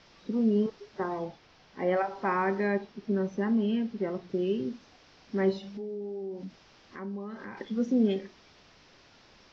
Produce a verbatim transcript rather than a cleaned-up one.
construindo e tal. Aí ela paga, tipo, financiamento que ela fez, mas, tipo, a mãe, tipo assim,